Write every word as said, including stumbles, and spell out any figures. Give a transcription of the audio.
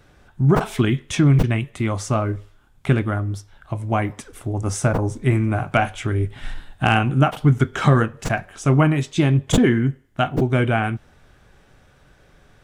roughly two hundred eighty or so kilograms of weight for the cells in that battery. And that's with the current tech. So when it's Gen two, that will go down